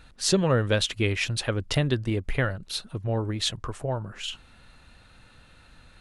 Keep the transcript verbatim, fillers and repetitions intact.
Similar investigations have attended the appearance of more recent performers.